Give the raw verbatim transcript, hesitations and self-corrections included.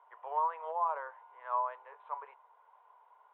You're boiling water, you know, and somebody